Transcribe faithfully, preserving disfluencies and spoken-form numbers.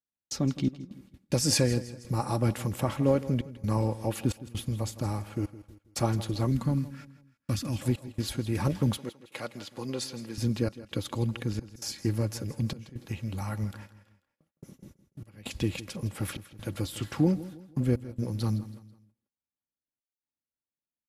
gibt. Das ist ja jetzt mal Arbeit von Fachleuten, die genau auflisten müssen, was da für Zahlen zusammenkommen. Was auch wichtig ist für die Handlungsmöglichkeiten des Bundes, denn wir sind ja das Grundgesetz jeweils in unterschiedlichen Lagen berechtigt und verpflichtet, etwas zu tun. Und wir werden unseren